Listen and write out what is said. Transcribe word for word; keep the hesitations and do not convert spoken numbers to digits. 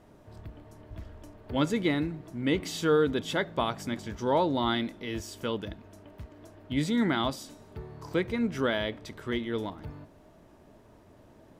Once again, make sure the checkbox next to draw a line is filled in. Using your mouse, click and drag to create your line.